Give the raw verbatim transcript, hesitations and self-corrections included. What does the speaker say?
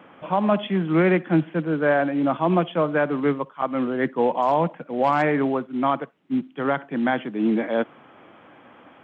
How much is really considered that, you know, how much of that river carbon really go out? Why it was not directly measured in the air?